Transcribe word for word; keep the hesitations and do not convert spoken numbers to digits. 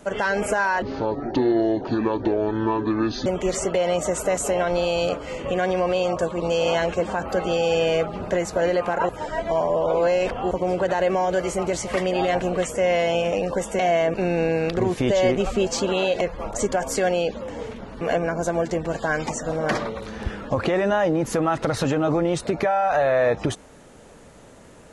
L'importanza il fatto che la donna deve sentirsi bene in se stessa in ogni, in ogni momento, quindi anche il fatto di predisporre delle parrucche o, e comunque dare modo di sentirsi femminili anche in queste, in queste mh, brutte, difficili, difficili situazioni è una cosa molto importante secondo me. Ok Elena, inizia un'altra stagione agonistica, eh, tu